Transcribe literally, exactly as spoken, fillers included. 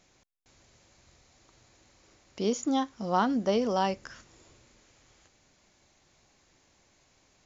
песня one day like